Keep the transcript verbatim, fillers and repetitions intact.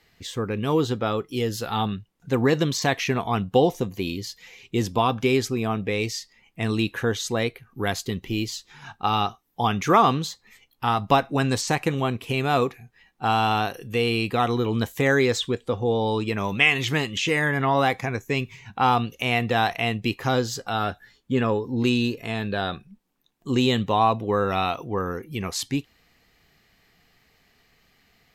sort of knows about is um, the rhythm section on both of these is Bob Daisley on bass and Lee Kerslake, rest in peace, uh, on drums. Uh, but when the second one came out, uh, they got a little nefarious with the whole, you know, management and sharing and all that kind of thing. Um, and uh, and because uh, you know Lee and um, Lee and Bob were uh, were you know speaking.